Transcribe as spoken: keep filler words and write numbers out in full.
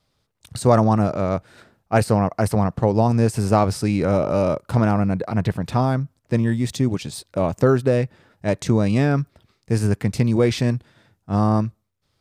So I don't want to, uh, I just don't want to, I just don't want to prolong this. This is obviously uh, uh, coming out on a, on a different time than you're used to, which is uh, Thursday at two A M This is a continuation. Um,